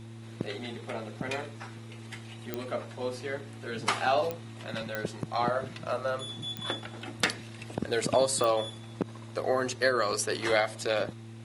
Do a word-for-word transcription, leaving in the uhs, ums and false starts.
that you need to put on the printer. If you look up close here, there's an L and then there's an R on them. And there's also the orange arrows that you have to